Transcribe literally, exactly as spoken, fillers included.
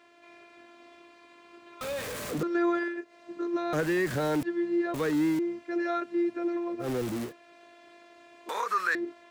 ਹਜੇ ਖਾਣ ਚ ਵੀ ਆ ਭਾਈ ਕਲਿਆ ਚੀਜ਼ ਤਾਂ ਮਿਲਦੀ ਹੈ ਬਹੁਤ